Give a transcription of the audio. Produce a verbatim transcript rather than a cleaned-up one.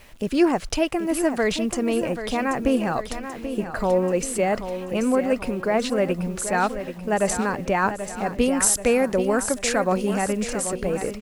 If you have taken this aversion to me, it cannot be helped, he coldly said, inwardly congratulating himself, let us not doubt, at being spared the work of trouble he had anticipated.